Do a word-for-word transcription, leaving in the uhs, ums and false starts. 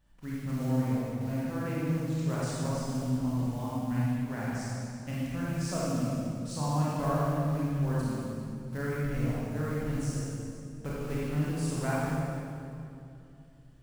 Brief memorial. My cardigan's dress rustling on the long rank grass, and turning suddenly, saw my darling coming towards me, very pale, very pensive, but with a kind of seraphic